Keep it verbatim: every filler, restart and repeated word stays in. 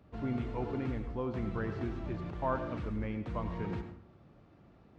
between the opening and closing braces is part of the main function.